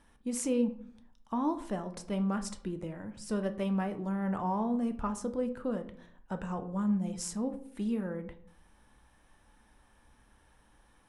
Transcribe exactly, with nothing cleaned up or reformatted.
You see, all felt they must be there so that they might learn all they possibly could about one they so feared.